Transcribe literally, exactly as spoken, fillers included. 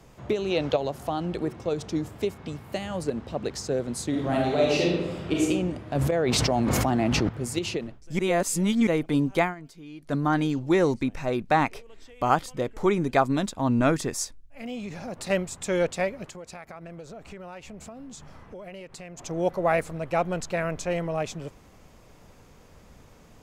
billion dollar fund with close to fifty thousand public servant superannuation is in a very strong financial position. Yes, they've been guaranteed the money will be paid back, but they're putting the government on notice. Any attempt to attack, to attack our members' accumulation funds, or any attempt to walk away from the government's guarantee in relation to